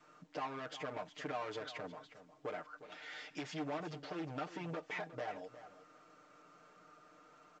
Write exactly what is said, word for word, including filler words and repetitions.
dollar extra a month, two dollars extra a month, whatever. If you wanted to play nothing but Pet Battle,